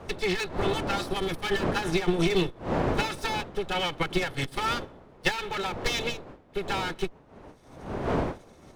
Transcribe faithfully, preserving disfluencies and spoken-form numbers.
Health promoters wamefanya kazi ya muhimu. Sasa tutawapatia vifaa. Jambo la pili tutahakikisha